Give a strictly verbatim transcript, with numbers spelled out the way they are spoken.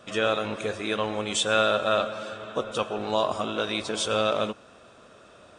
رجالا كثيرا ونساء واتقوا الله الذي تساءلون